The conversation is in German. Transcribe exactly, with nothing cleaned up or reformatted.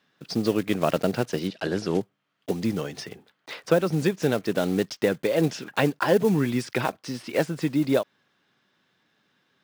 zurückgehen, war das dann tatsächlich alle so um die neunzehn. zweitausendsiebzehn habt ihr dann mit der Band ein Album-Release gehabt. Das ist die erste C D, die ihr